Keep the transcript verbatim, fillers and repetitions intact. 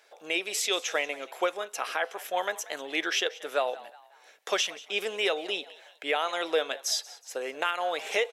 Navy SEAL training equivalent to high performance and leadership development, pushing even the elite beyond their limits so they not only hit,